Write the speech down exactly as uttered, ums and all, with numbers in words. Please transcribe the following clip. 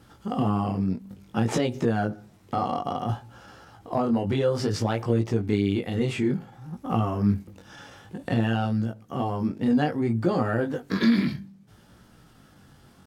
Um, I think that uh, automobiles is likely to be an issue. Um, and um, in that regard,